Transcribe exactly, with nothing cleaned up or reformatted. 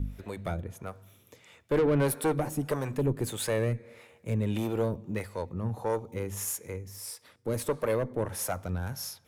muy padres, ¿no? Pero bueno, esto es básicamente lo que sucede en el libro de Job, ¿no? Job es, es puesto a prueba por Satanás